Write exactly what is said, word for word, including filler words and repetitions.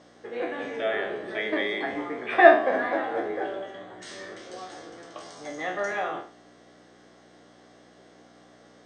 So yeah, so you may. You never know.